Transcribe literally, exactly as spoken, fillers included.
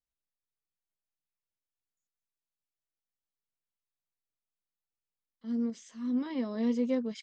あの、寒い親父ギャグし